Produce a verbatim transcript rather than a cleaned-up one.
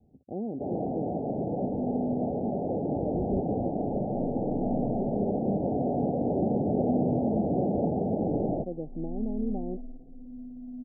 Oh, that's good. For just nine ninety-nine.